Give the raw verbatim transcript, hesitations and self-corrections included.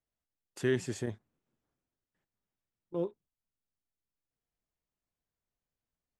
Sí, sí, sí. No,